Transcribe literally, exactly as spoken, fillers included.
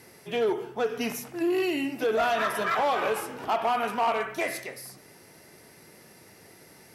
Do what this mean to Linus and Paulus upon his martyr Giscus?